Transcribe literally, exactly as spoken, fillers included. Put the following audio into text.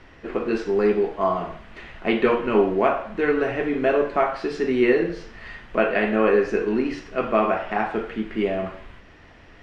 put this label on. I don't know what their heavy metal toxicity is, but I know it is at least above a half a ppm.